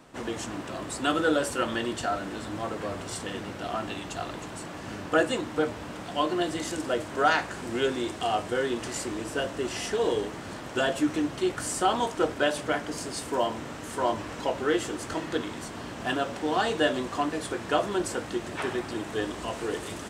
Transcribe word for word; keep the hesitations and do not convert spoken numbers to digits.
traditional terms. Nevertheless, there are many challenges. I'm not about to say that there aren't any challenges. Mm-hmm. But I think where organizations like BRAC really are very interesting is that they show that you can take some of the best practices from, from corporations, companies, and apply them in contexts where governments have typically been operating.